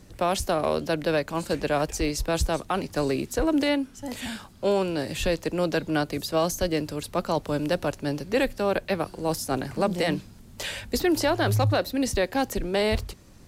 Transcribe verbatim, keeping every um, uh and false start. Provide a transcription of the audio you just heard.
pārstāv Darbdevēja konfederācijas pārstāv Anita Līce. Labdien! Sveicam. Un šeit ir Nodarbinātības valsts aģentūras pakalpojumu departamenta direktore Eva Losane. Labdien! Labdien. Vispirms jautājums Labklājības ministrijai, kāds ir mērķi